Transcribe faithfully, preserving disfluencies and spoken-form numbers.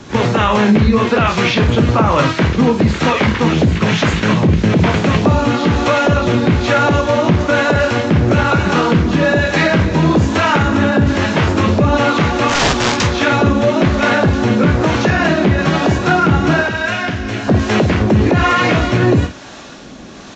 Poznałem i od razu się przespałem. Było blisko i to wszystko, wszystko. Patrz, patrz, ciało twe, pragną ciebie ustamy. Patrz, patrz, ciało twe, pragną ciebie ustamy. Grają